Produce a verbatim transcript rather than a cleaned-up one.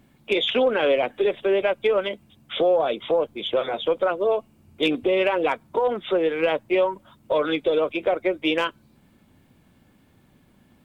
que es una de las tres federaciones, FOA y FOSTI son las otras dos, que integran la Confederación Ornitológica Argentina,